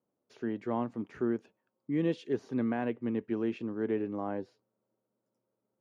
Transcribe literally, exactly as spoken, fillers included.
History drawn from truth, Munich is cinematic manipulation rooted in lies.